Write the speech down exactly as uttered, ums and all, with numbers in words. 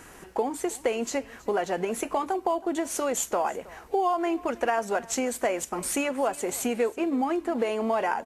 consistente, o lajadense conta um pouco de sua história. O homem por trás do artista é expansivo, acessível e muito bem-humorado.